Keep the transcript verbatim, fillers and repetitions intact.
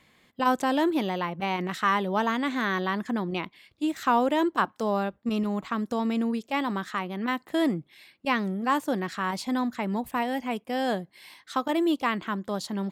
เราจะเริ่มเห็นหลายๆแบรนด์นะคะหรือว่าร้านอาหารร้านขนมเนี่ยที่เขาเริ่มปรับตัวเมนูทำตัวเมนูวีแกนออกมาขายกันมากขึ้นอย่างล่าสุดนะคะชานมไข่มุก Fire Tiger เขาก็ได้มีการทำตัวชานม